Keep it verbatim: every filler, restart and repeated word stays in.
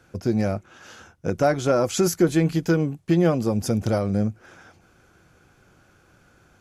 Otynia także, a wszystko dzięki tym pieniądzom centralnym.